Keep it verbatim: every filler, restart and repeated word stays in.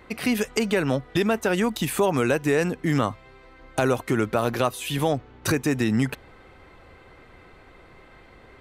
décrivent également les matériaux qui forment l'A D N humain, alors que le paragraphe suivant traitait des nucléotides